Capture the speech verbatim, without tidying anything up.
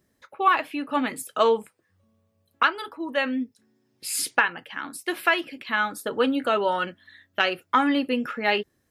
quite a few comments of, I'm going to call them spam accounts, the fake accounts that when you go on, they've only been created